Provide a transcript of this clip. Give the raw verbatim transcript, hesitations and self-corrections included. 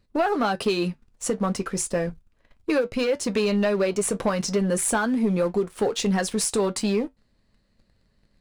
"Well, Marquis," said Monte Cristo, "you appear to be in no way disappointed in the son whom your good fortune has restored to you."